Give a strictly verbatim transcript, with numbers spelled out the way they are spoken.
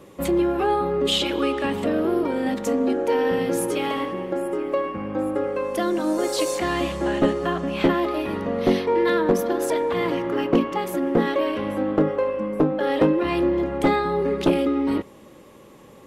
In your room, shit we got through, left in your dust, yeah. Don't know what you got, but I thought we had it. Now I'm supposed to act like it doesn't matter, but I'm writing it down, getting it.